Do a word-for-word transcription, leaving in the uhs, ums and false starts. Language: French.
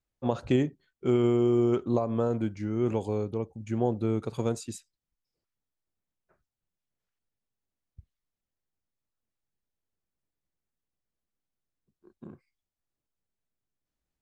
marqué euh, la main de Dieu lors euh, de la Coupe du Monde de quatre-vingt-six?